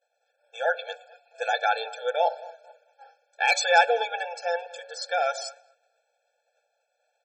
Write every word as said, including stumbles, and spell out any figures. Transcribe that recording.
the argument that I got into at all. Actually, I don't even intend to discuss